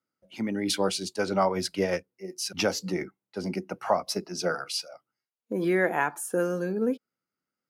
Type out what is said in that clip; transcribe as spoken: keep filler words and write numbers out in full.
human resources doesn't always get its just due, doesn't get the props it deserves. So you're absolutely